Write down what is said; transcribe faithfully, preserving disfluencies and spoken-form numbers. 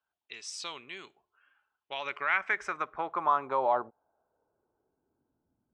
is so new. While the graphics of the Pokemon Go are